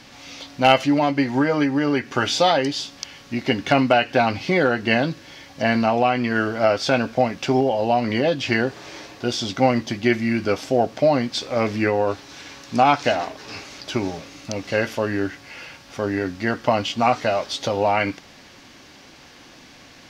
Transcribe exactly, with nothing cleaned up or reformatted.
Now if you want to be really, really precise, you can come back down here again and align your uh, center point tool along the edge here. This is going to give you the four points of your knockout tool, okay, for your for your gear punch knockouts to line.